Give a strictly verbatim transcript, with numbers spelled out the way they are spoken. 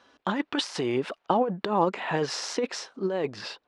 I perceive our dog has six legs.